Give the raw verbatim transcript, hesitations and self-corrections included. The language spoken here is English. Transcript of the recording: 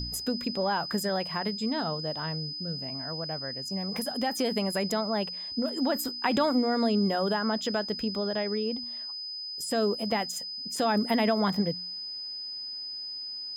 spook people out because they're like, how did you know that I'm moving or whatever it is? You know what I mean? Because that's the other thing is I don't like what's I don't normally know that much about the people that I read. So that's so I'm and I don't want them to